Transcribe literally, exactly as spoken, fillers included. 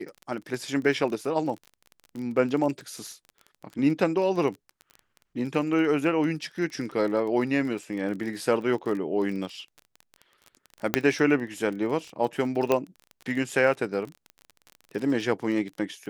hani PlayStation beş al deseler almam. Bence mantıksız. Bak Nintendo alırım. Nintendo'ya özel oyun çıkıyor çünkü hala. Oynayamıyorsun yani. Bilgisayarda yok öyle oyunlar. Ha bir de şöyle bir güzelliği var. Atıyorum buradan bir gün seyahat ederim. Dedim ya Japonya'ya gitmek istiyorum.